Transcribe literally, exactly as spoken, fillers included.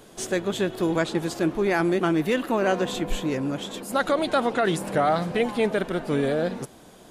Z tego, że tu właśnie występuje, a my mamy wielką radość i przyjemność. Znakomita wokalistka, pięknie interpretuje.